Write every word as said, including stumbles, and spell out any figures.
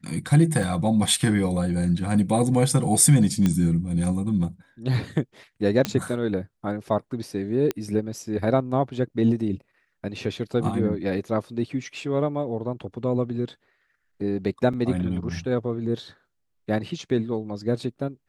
E, kalite ya bambaşka bir olay bence. Hani bazı maçlar Osimhen için izliyorum hani anladın mı? Ya gerçekten öyle. Hani farklı bir seviye izlemesi. Her an ne yapacak belli değil. Hani şaşırtabiliyor. Aynen. Ya etrafında iki üç kişi var ama oradan topu da alabilir. E, beklenmedik bir Aynen vuruş öyle. da yapabilir. Yani hiç belli olmaz. Gerçekten